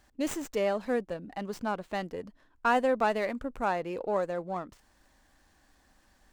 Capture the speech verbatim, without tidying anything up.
Missus Dale heard them, and was not offended, either by their impropriety or their warmth.